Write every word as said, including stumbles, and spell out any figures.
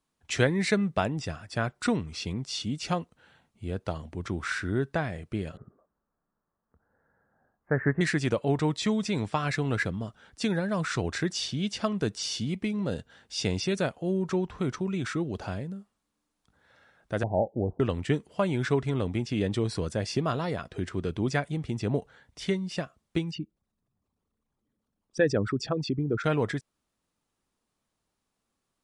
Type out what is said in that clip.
全身板甲加重型骑枪，也挡不住时代变了。在十七世纪的欧洲究竟发生了什么，竟然让手持骑枪的骑兵们险些在欧洲退出历史舞台呢？大家好，我是冷军，欢迎收听冷兵器研究所在喜马拉雅推出的独家音频节目《天下兵器》。在讲述枪骑兵的衰落之前，